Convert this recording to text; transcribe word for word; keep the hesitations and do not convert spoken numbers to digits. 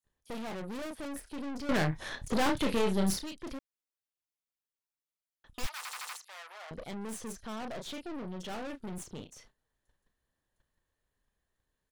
They had a real Thanksgiving dinner. The doctor gave them sweet potato and Missus Cobb a chicken and a jar of mincemeat.